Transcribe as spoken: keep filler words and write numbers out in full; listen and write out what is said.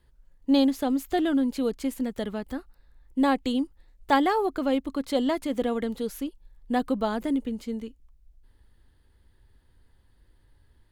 నేను సంస్థలో నుంచి వచ్చేసిన తర్వాత నా టీం తలా ఒక వైపుకు చెల్లాచెదరవడం చూసి నాకు బాధనిపించింది.